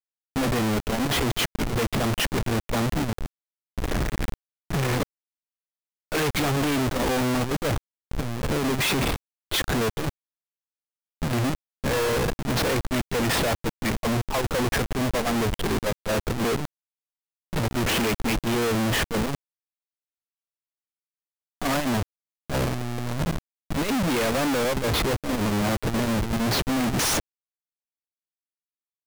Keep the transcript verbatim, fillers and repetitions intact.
ne deniyordu ona, şey çıkıyor, reklam çıkıyor, reklam değil mi? Ee, reklam değil de olmadı da ee, öyle bir şey çıkıyordu. Hı-hı. Ee, mesela ekmekleri israf etmek falan, halkalı çöpünü falan gösteriyordu hatta, hatırlıyorum. Yani bir sürü ekmek yiyormuş falan. Aynen. Ee, neydi ya, ben de valla şey yapamadım ya, hatırlamıyorum. İsmi neydi?